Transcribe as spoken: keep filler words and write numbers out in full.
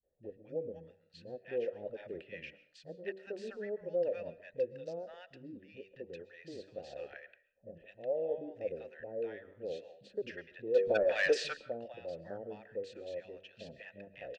with woman's natural avocations, and that cerebral development does not lead to race suicide, and all the other dire results attributed to it by a certain class of our modern sociologists and